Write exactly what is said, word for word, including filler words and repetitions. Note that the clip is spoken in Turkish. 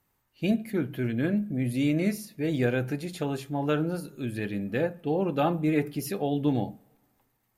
Hint kültürünün müziğiniz ve yaratıcı çalışmalarınız üzerinde doğrudan bir etkisi oldu mu?